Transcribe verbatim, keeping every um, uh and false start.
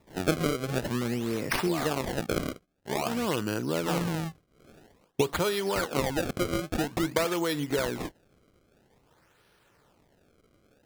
Many years. He's all right on, man, right on. Well, tell you what, um, by the way, you guys,